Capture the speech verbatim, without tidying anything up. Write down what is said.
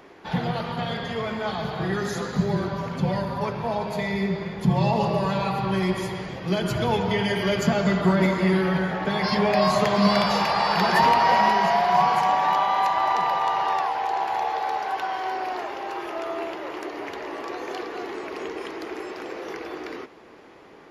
cannot thank you enough for your support to our football team, to all of our athletes. Let's go get it. Let's have a great year. Thank you all so much. Let's go.